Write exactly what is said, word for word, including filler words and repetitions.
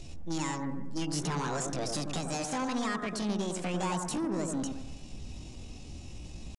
you know, you just don't want to listen to us just because there's so many opportunities for you guys to listen to